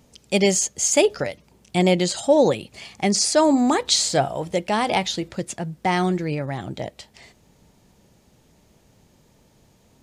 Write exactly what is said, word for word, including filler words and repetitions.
It is sacred and it is holy, and so much so that God actually puts a boundary around it.